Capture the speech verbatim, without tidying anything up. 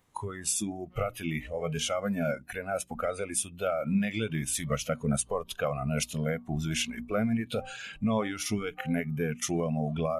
koji su pratili ova dešavanja kraj nas pokazali su da ne gledaju svi baš tako na sport kao na nešto lepo, uzvišeno i plemenito, no još uvek negde čuvamo u glavi